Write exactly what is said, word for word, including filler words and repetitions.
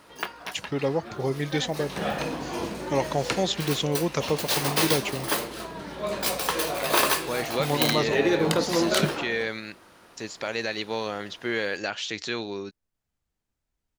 Tu peux l'avoir pour euh, mille deux cents balles. Alors qu'en France, mille deux cents euros, t'as pas forcément une villa, tu vois. Ouais, je vois. Puis, c'est sûr que tu parlais d'aller voir un petit peu euh, l'architecture ou